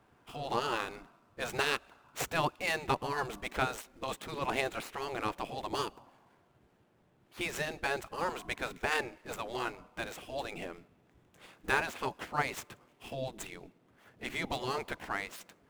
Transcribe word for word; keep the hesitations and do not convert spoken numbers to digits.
hold on is not still in the arms because those two little hands are strong enough to hold him up. He's in Ben's arms because Ben is the one that is holding him. That is how Christ holds you. If you belong to Christ,